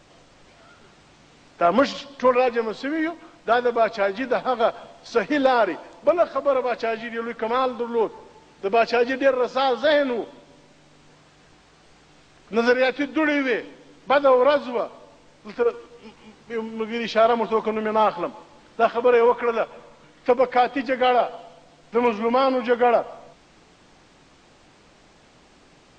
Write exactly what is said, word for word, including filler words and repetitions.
دا موږ ټول راجمع سوي یو دا د باچاجي د هغه صحیح لارې بله خبره باچاجي ډېر لوی کمال درلود د باچاجي ډېر رسا ذهن و نظریاتي دوړې وې بده ورځ وه دلته ملګري اشاره مو ورته وکړه نوم یې نه اخلم دا خبره یې وکړله طبقاتي جګړه د مظلومانو جګړه